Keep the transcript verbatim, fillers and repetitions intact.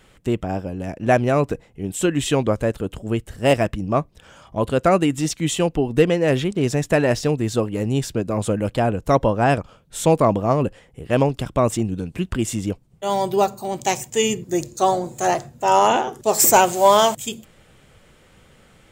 par l'amiante et une solution doit être trouvée très rapidement. Entre-temps, des discussions pour déménager les installations des organismes dans un local temporaire sont en branle et Raymond Carpentier nous donne plus de précisions. On doit contacter des contracteurs pour savoir qui